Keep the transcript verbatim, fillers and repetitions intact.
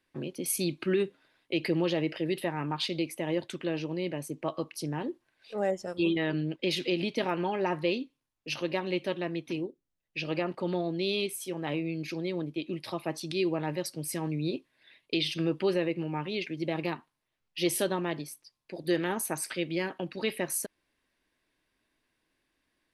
Mais tu sais, s'il pleut et que moi j'avais prévu de faire un marché d'extérieur toute la journée, bah, c'est pas optimal. Ouais, j'avoue. Et, euh, et, je- et littéralement, la veille, je regarde l'état de la météo, je regarde comment on est, si on a eu une journée où on était ultra fatigué ou à l'inverse qu'on s'est ennuyé. Et je me pose avec mon mari et je lui dis, ben regarde, j'ai ça dans ma liste. Pour demain, ça se ferait bien, on pourrait faire ça.